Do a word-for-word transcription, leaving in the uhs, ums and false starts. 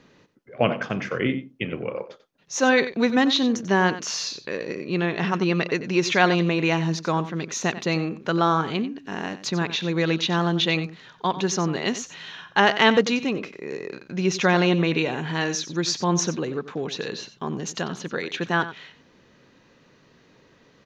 on a country in the world. So we've mentioned that, uh, you know, how the the Australian media has gone from accepting the line uh, to actually really challenging Optus on this. Uh, Amber, do you think uh, the Australian media has responsibly reported on this data breach without